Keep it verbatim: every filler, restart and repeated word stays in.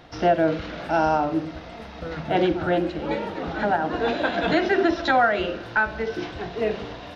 instead of um, any printing. Hello. This is the story of this, this